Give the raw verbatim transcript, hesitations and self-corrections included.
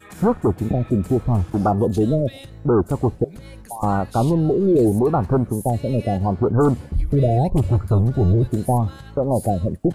Trước để chúng ta cùng chia sẻ, cùng bàn luận với nhau để cho cuộc sống và cá nhân mỗi người, mỗi bản thân chúng ta sẽ ngày càng hoàn thiện hơn. Từ đó thì cuộc sống của mỗi chúng ta sẽ ngày càng hạnh phúc